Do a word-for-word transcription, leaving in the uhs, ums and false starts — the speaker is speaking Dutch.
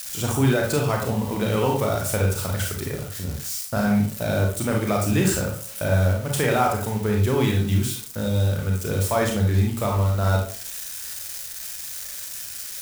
Dus dan groeide daar te hard om ook naar Europa verder te gaan exporteren. Ja. En uh, toen heb ik het laten liggen. Uh, maar twee jaar later kwam ik bij Joey in het nieuws. Uh, met uh, Vice Magazine kwamen na